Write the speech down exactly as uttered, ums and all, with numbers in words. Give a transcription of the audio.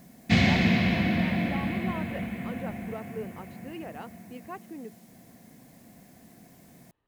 Ancak kuraklığın açtığı yara birkaç günlük